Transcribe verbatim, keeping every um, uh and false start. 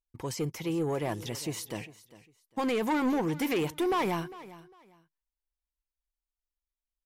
på sin tre år äldre syster. Hon är vår mor, det vet du, Maja.